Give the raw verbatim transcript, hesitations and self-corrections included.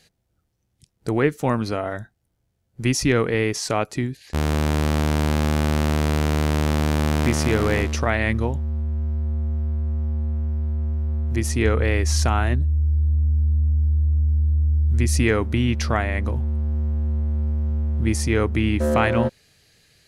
The waveforms are V C O A sawtooth, V C O A triangle, V C O A sine, V C O B triangle, V C O B final,